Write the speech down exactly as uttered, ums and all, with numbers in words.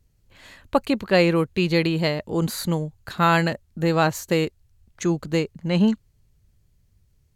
ਪੱਕੀ ਪਕਾਈ ਰੋਟੀ ਜਿਹੜੀ ਹੈ ਉਸ ਨੂੰ ਖਾਣ ਦੇ ਵਾਸਤੇ ਚੂਕਦੇ ਨਹੀਂ।